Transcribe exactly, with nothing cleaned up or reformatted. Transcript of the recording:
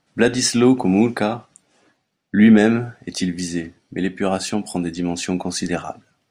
Władysław Gomułka lui-même est-il visé, mais l'épuration prend des dimensions considérables.